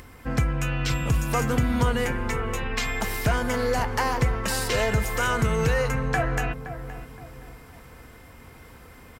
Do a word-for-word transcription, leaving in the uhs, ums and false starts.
For the money, I found a light, I said I found a way.